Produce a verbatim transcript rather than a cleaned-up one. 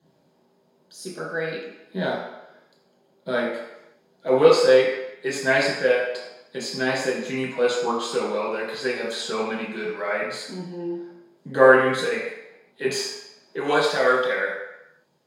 super great. Yeah. Like, I will say, it's nice that it's nice that Genie Plus works so well there because they have so many good rides. Mm-hmm. Guardians, like, it's it was Tower of Terror.